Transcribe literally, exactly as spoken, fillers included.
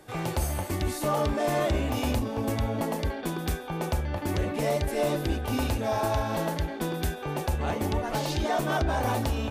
Usome elimu, wengete fikira, mayunashia mabarani.